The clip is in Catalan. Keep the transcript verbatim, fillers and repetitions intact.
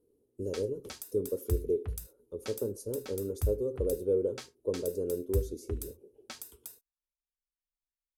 La dona té un perfil grec. Em fa pensar en una estàtua que vaig veure quan vaig anar amb tu a Sicília.